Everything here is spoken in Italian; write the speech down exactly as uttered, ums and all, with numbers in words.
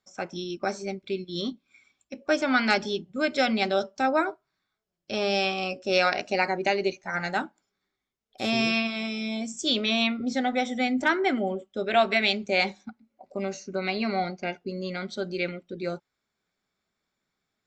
stati quasi sempre lì e poi siamo andati due giorni ad Ottawa, eh, che, che è la capitale del Canada. Sì. E sì, mi, mi sono piaciute entrambe molto, però ovviamente ho conosciuto meglio Montreal, quindi non so dire molto di Ottawa.